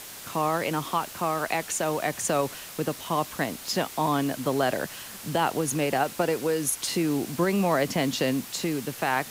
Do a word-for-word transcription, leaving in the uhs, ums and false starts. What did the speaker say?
car in a hot car, X O X O, with a paw print on the letter. That was made up, but it was to bring more attention to the fact